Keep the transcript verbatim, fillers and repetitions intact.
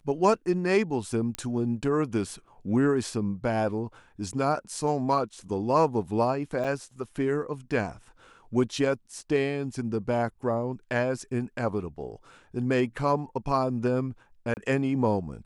But what enables him to endure this wearisome battle is not so much the love of life as the fear of death, which yet stands in the background as inevitable, and may come upon them at any moment.